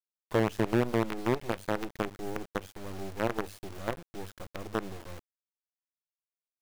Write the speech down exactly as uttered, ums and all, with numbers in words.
consiguiendo inhibir los hábitos u otras modalidades hilar y escapar del lugar.